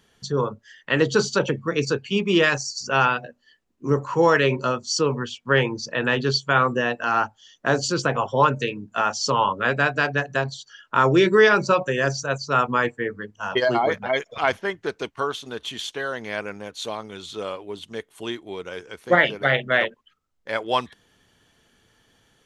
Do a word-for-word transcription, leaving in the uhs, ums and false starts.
to him. And it's just such a great, it's a P B S uh, recording of Silver Springs. And I just found that uh, that's just like a haunting uh, song. That, that, that, that that's, uh, we agree on something. That's, that's uh, my favorite. Uh, yeah, I, I, I think that the person that she's staring at in that song is, uh, was Mick Fleetwood. I, I think right, that right, at, right. At one